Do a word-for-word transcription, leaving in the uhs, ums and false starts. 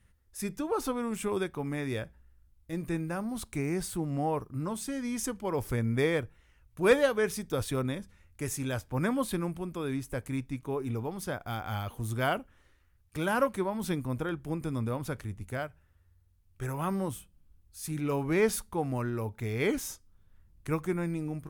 Si tú vas a ver un show de comedia, entendamos que es humor, no se dice por ofender. Puede haber situaciones que si las ponemos en un punto de vista crítico y lo vamos a, a, a juzgar, claro que vamos a encontrar el punto en donde vamos a criticar. Pero vamos, si lo ves como lo que es, creo que no hay ningún problema.